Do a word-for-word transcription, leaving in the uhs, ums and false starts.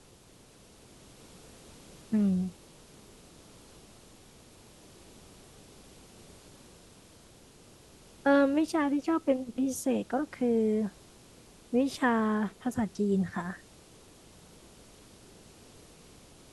อืมเออวิชาที่ชอบเป็นพิเศษก็คือวิชาภาษาจีนค่ะ